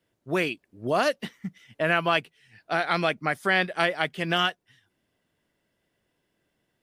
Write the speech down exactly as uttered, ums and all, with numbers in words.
wait, what? And I'm like, I, I'm like, my friend, I, I cannot.